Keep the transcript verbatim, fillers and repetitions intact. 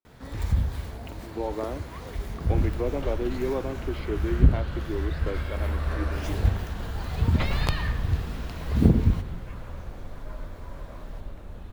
واقعا امیدوارم برای یه بارم که شده یه حرف درست از دهنم بیرون بیاد.